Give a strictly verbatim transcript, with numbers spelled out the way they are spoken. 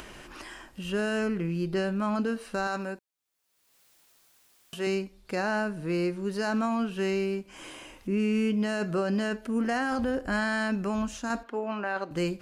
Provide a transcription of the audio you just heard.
Je lui demande femme, qu'avez-vous à manger? Une bonne poularde, un bon chapon lardé.